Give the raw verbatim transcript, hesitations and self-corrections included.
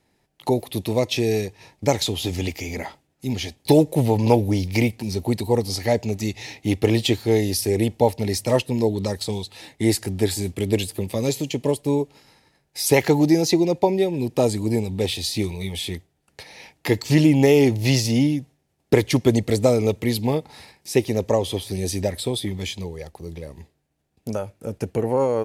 колкото това, че Dark Souls е велика игра. Имаше толкова много игри, за които хората са хайпнати и приличаха и се рипофнали страшно много Dark Souls и искат да се придържат към това нещо, че просто всяка година си го напомням, но тази година беше силно. Имаше какви ли не визии, пречупени през дадена призма, всеки направил собствения си Dark Souls и ми беше много яко да гледам. Да, те първа